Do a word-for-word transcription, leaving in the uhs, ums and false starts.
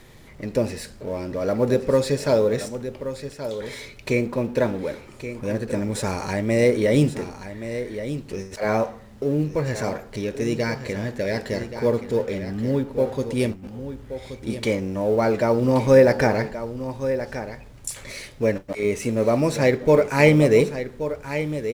Entonces, cuando hablamos de procesadores, hablamos de procesadores ¿qué encontramos? Bueno, ¿qué obviamente tenemos a A M D y a Intel. A M D y a Intel. Entonces, para un procesador que yo te diga que no se te vaya a quedar corto en muy poco tiempo y que no valga un ojo de la cara, un ojo de la cara. Bueno, eh, si nos vamos a ir por A M D,